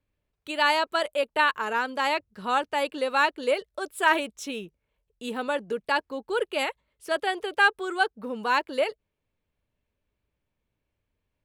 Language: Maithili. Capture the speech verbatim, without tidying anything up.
किराया पर एकटा आरामदायक घर ताकि लेबाक लेल उत्साहित छी, ई हमर दूटा कुकुरकेँ स्वतंत्रतापूर्वक घुमबाक लेल।